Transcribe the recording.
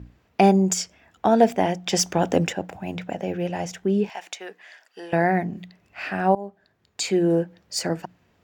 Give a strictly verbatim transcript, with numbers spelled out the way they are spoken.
And all of that just brought them to a point where they realized we have to learn how to survive